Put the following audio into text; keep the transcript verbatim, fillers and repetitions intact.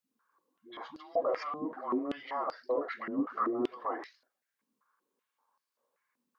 y estuvo casado con una hija del actor español Fernando Reyes.